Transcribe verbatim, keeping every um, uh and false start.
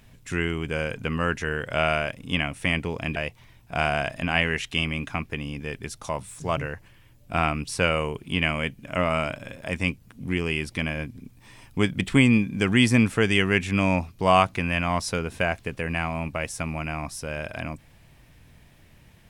Drew, the the merger, uh, you know, FanDuel and I, uh, an Irish gaming company that is called Flutter. Um, so you know, it uh, I think really is going to, with between the reason for the original block and then also the fact that they're now owned by someone else. Uh, I don't.